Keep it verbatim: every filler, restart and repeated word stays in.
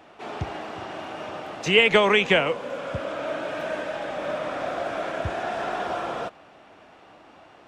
Diego Rico.